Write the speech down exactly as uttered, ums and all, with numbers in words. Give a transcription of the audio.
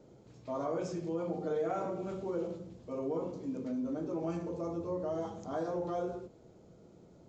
para ver si podemos crear una escuela, pero bueno, independientemente, lo más importante de todo, que haya, haya local